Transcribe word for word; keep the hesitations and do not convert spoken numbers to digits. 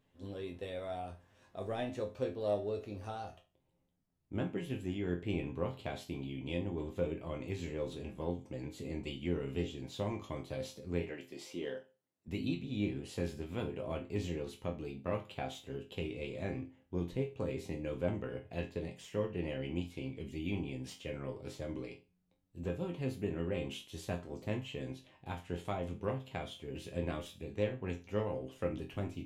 There are a range of people are working hard. Members of the European Broadcasting Union will vote on Israel's involvement in the Eurovision Song Contest later this year. The E B U says the vote on Israel's public broadcaster K A N will take place in November at an extraordinary meeting of the union's General Assembly. The vote has been arranged to settle tensions after five broadcasters announced their withdrawal from the twenty